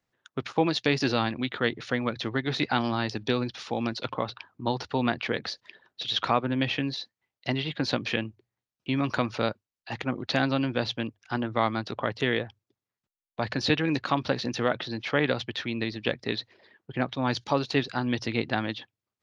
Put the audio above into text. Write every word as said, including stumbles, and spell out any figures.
With performance-based design, we create a framework to rigorously analyze the building's performance across multiple metrics, such as carbon emissions, energy consumption, human comfort, economic returns on investment, and environmental criteria. By considering the complex interactions and trade-offs between these objectives, we can optimize positives and mitigate damage.